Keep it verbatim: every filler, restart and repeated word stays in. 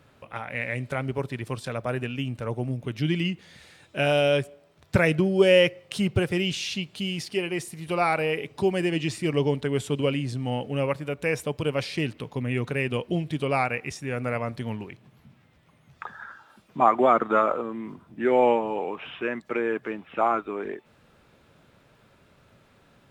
a, a entrambi i portieri, forse alla pari dell'Inter o comunque giù di lì. Uh, tra i due chi preferisci, chi schiereresti titolare e come deve gestirlo Conte questo dualismo, una partita a testa, oppure va scelto, come io credo, un titolare e si deve andare avanti con lui? Ma guarda, um, io ho sempre pensato e